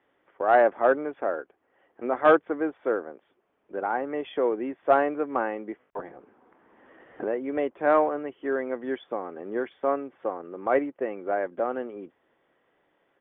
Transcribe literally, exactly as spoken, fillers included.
For I have hardened his heart, and the hearts of his servants, that I may show these signs of mine before him, and that you may tell in the hearing of your son and your son's son the mighty things I have done in Egypt,